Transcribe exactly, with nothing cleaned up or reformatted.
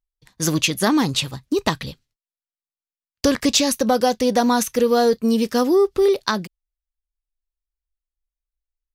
Звучит заманчиво, не так ли? Только часто богатые дома скрывают не вековую пыль, а